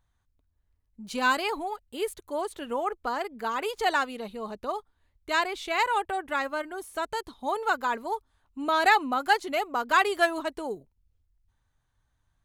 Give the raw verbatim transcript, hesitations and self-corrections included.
જ્યારે હું East cost road પર ગાડી ચલાવી રહ્યો હતો ત્યારે શેર ઓટો ડ્રાઈવરનું સતત હોર્ન વગાડવું મારા મગજને બગાડી ગયું હતું.